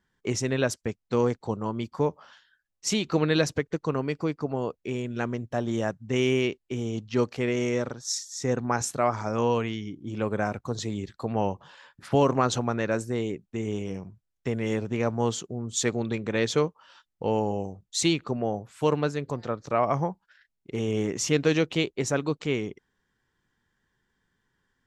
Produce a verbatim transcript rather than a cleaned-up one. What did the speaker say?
es en el aspecto económico. Sí, como en el aspecto económico y como en la mentalidad de eh, yo querer ser más trabajador y, y lograr conseguir como formas o maneras de, de tener, digamos, un segundo ingreso o sí, como formas de encontrar trabajo. Eh, siento yo que es algo que